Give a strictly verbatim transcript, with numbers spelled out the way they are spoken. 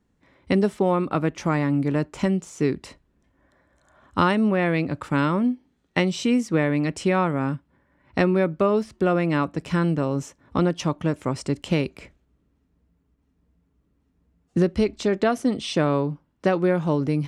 in the form of a triangular tent suit. I'm wearing a crown, and she's wearing a tiara, and we're both blowing out the candles on a chocolate-frosted cake. The picture doesn't show that we're holding